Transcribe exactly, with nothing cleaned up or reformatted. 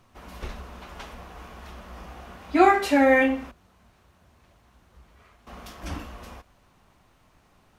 Your turn.